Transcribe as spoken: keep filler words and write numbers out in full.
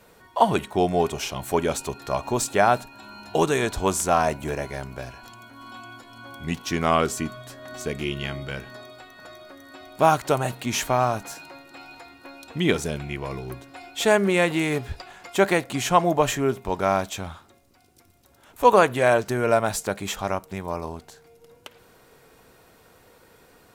Ahogy komótosan fogyasztotta a kosztját, odajött hozzá egy öreg ember. Mit csinálsz itt, szegény ember? Vágtam egy kis fát. Mi az ennivalód? Semmi egyéb, csak egy kis hamuba sült pogácsa. Fogadja el tőlem ezt a kis harapnivalót.